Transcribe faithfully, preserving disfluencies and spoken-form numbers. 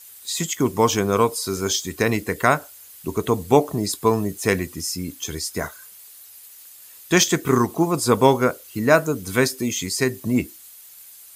Всички от Божия народ са защитени така, докато Бог не изпълни целите си чрез тях. Те ще пророкуват за Бога хиляда двеста и шейсет дни.